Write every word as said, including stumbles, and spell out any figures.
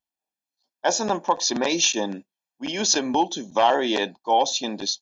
As an approximation, we use a multivariate Gaussian distribution.